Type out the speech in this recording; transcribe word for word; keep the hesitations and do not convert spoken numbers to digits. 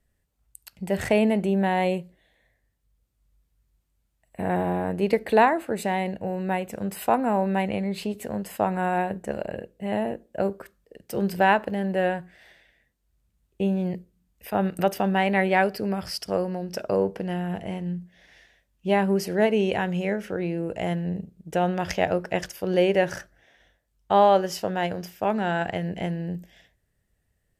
degene die mij, uh, die er klaar voor zijn om mij te ontvangen, om mijn energie te ontvangen, de, hè, ook het ontwapenende in, van, wat van mij naar jou toe mag stromen om te openen. En ja, yeah, who's ready? I'm here for you. En dan mag jij ook echt volledig alles van mij ontvangen. En, en